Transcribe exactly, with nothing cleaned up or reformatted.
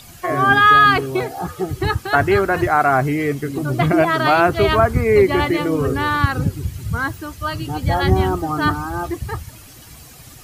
Tadi udah diarahin ke kuburan, masuk ke lagi ke jalan yang benar, masuk lagi ke jalan yang susah.